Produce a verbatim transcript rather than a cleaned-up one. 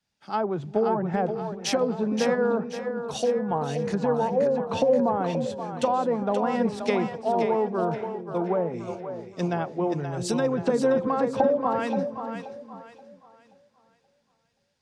I was born, had chosen their coal mine, because there were old coal mines dotting the landscape all over the way in that wilderness. And they would say, there's my coal mine.